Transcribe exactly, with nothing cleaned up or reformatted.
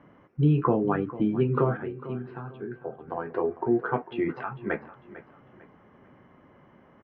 呢個位置應該係尖沙咀防內道高級住宅明